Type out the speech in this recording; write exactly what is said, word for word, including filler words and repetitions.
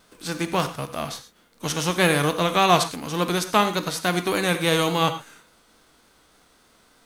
se tipahtaa taas. Koska sokeriarvot alkaa laskemaan. Sulla pitäisi tankata sitä vitu energiajuomaa